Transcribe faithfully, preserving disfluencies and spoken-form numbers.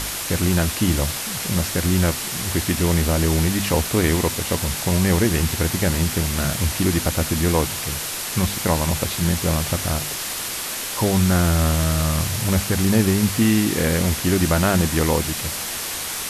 sterlina al chilo. Una sterlina in questi giorni vale uno virgola diciotto euro, perciò con, con un euro e venti praticamente una, un chilo di patate biologiche non si trovano facilmente da un'altra parte. Con uh, una sterlina e venti eh, un chilo di banane biologiche.